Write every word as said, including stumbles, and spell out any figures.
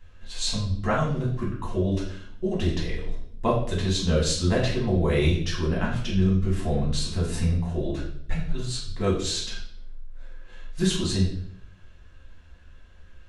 some brown liquid called Audidale, but that his nurse led him away to an afternoon performance of a thing called Pepper's Ghost. This was in